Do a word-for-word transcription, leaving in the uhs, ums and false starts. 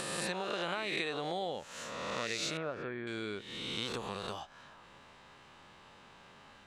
専門家じゃないけれども、まあ、歴史にはそういういいところと